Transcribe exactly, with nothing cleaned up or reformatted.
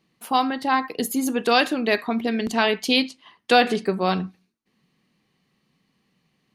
Vormittag ist diese Bedeutung der Komplementarität deutlich geworden.